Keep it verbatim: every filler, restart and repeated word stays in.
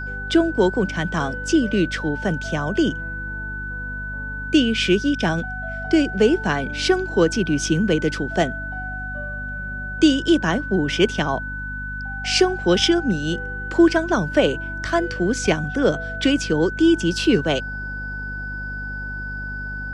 中国共产党纪律处分条例》第十一章对违反生活纪律行为的处分。第一百五十条，生活奢靡、铺张浪费、贪图享乐、追求低级趣味。